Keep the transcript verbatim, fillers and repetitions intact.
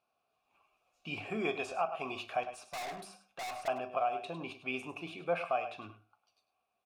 Die Höhe des Abhängigkeitsbaums darf seine Breite nicht wesentlich überschreiten.